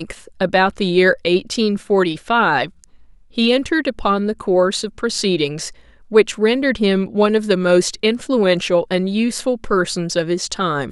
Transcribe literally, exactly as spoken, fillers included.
about the year eighteen forty-five, he entered upon the course of proceedings which rendered him one of the most influential and useful persons of his time.